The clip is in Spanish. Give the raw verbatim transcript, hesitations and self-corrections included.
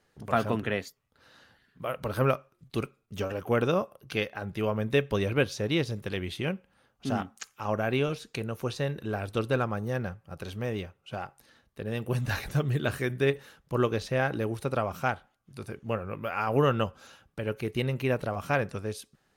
Falcon Crest. Por ejemplo, tú, yo recuerdo que antiguamente podías ver series en televisión, o sea, mm. a horarios que no fuesen las dos de la mañana, a tres media. O sea, tened en cuenta que también la gente, por lo que sea, le gusta trabajar. Entonces, bueno, no, a algunos no, pero que tienen que ir a trabajar. Entonces,